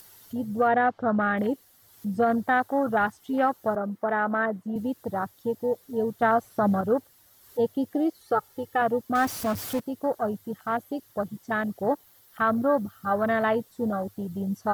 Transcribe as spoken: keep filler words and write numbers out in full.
द्वारा प्रमाणित जनताको राष्ट्रिय परम्परामा जीवित राखिएको एउटा समरूप एकीकृत शक्तिका रूपमा संस्कृतिको ऐतिहासिक पहिचानको हाम्रो भावनालाई चुनौती दिन्छ।